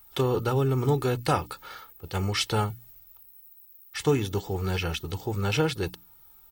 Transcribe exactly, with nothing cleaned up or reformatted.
то довольно многое так, потому что что есть духовная жажда? Духовная жажда — это